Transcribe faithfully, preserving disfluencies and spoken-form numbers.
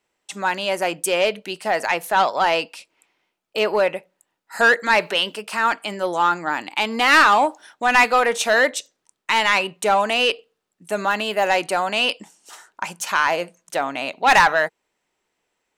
money as I did because I felt like it would hurt my bank account in the long run. And now when I go to church and I donate the money that I donate, I tithe, donate, whatever.